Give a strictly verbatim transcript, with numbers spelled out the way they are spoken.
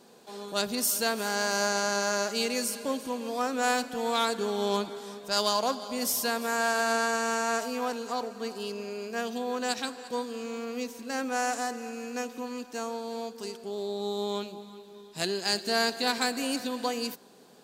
وفي السماء رزقكم وما توعدون فورب السماء والأرض إنه لحق مثل ما أنكم تنطقون هل أتاك حديث ضيف